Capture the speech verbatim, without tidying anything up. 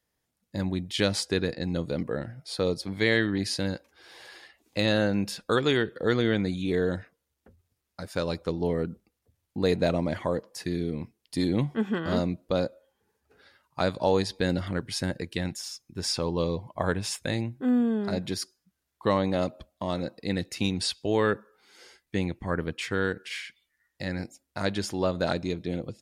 and we just did it in November. So it's very recent. And earlier, earlier in the year, I felt like the Lord laid that on my heart to do. Mm-hmm. Um, but I've always been one hundred percent against the solo artist thing. Mm. I just growing up on in a team sport, being a part of a church. And it's, I just love the idea of doing it with